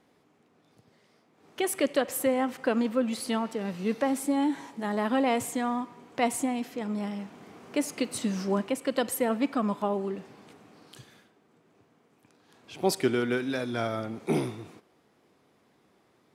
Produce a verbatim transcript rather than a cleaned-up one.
Qu'est-ce que tu observes comme évolution? Tu es un vieux patient dans la relation patient-infirmière. Qu'est-ce que tu vois? Qu'est-ce que tu as observé comme rôle? Je pense que le, le, la, la...